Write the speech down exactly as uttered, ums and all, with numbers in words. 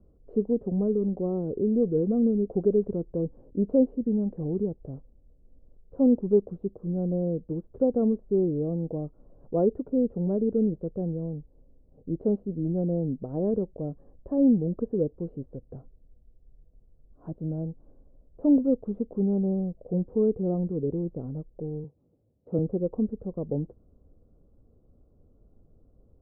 지구 종말론과 인류 멸망론이 고개를 들었던 이천십이 년 겨울이었다. 천구백구십구 년에 노스트라다무스의 예언과 와이 투 케이 종말 이론이 있었다면 이천십이 년엔 마야력과 타임 몽크스 웹봇이 있었다. 하지만 천구백구십구 년에 공포의 대왕도 내려오지 않았고 전세계 컴퓨터가 멈췄다.